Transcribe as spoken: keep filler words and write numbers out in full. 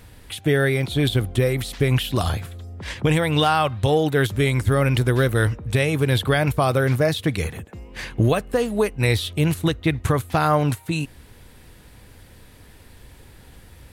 Experiences of Dave Spink's life. When hearing loud boulders being thrown into the river, Dave and his grandfather investigated. What they witnessed inflicted profound fear.